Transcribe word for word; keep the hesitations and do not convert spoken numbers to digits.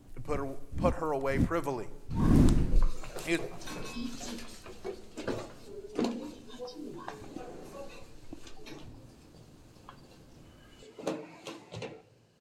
to put her, put her away privily. He,